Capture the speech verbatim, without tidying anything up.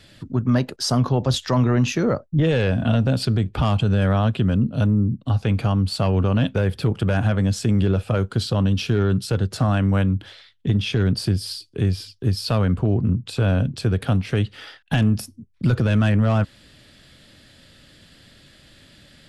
would make Suncorp a stronger insurer. Yeah, uh, that's a big part of their argument, and I think I'm sold on it. They've talked about having a singular focus on insurance at a time when insurance is is is so important uh, to the country. And look at their main rival.